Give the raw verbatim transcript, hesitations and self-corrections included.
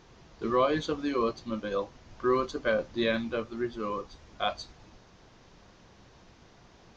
The rise of the automobile brought about the end of the resort at.